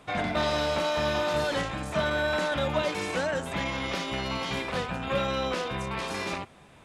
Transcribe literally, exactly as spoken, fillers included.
The morning sun awakes the sleeping world.